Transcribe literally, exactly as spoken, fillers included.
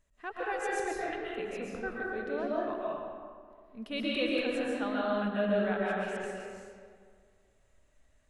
How could I suspect pancakes so perfectly delightful? And Katie gave Cousin Helen another rapturous kiss.